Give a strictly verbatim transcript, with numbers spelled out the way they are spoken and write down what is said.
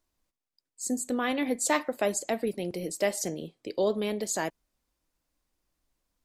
Since the miner had sacrificed everything to his destiny, the old man decided